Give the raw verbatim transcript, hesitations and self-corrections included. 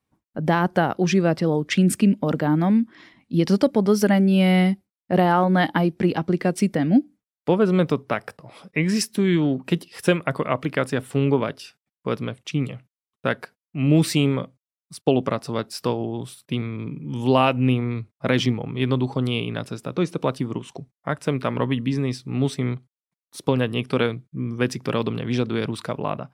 dáta užívateľov čínskym orgánom. Je toto podozrenie reálne aj pri aplikácii Temu? Povedzme to takto. Existujú, keď chcem ako aplikácia fungovať, povedzme v Číne, tak musím spolupracovať s, tou, s tým vládnym režimom. Jednoducho nie je iná cesta. To isté platí v Rusku. Ak chcem tam robiť biznis, musím spĺňať niektoré veci, ktoré odo mňa vyžaduje ruská vláda.